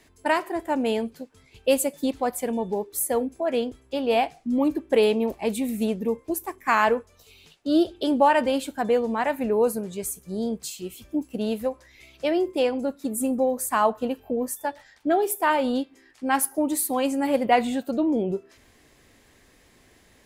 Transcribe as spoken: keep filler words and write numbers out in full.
Para tratamento, esse aqui pode ser uma boa opção, porém ele é muito premium, é de vidro, custa caro e embora deixe o cabelo maravilhoso no dia seguinte, fica incrível, eu entendo que desembolsar o que ele custa não está aí nas condições e na realidade de todo mundo.